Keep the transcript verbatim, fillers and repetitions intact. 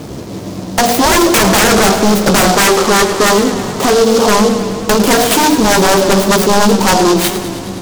A series of biographies about both Clark Gray, Kelly Tong, and Kestrel's murder was recently published.